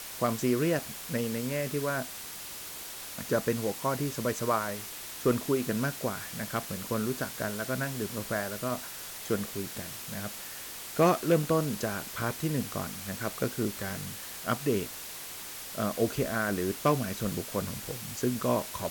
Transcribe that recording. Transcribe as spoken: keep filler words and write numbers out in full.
ความซีเรียสในในแง่ที่ว่าจะเป็นหัวข้อที่สบายๆชวนคุยกันมากกว่านะครับเหมือนคนรู้จักกันแล้วก็นั่งดื่มกาแฟแล้วก็ชวนคุยกันนะครับก็เริ่มต้นจากพาร์ทที่หนึ่งก่อนนะครับก็คือการอัปเดต โอ เค อาร์ หรือเป้าหมายส่วนบุคคลของผมซึ่งก็ขอ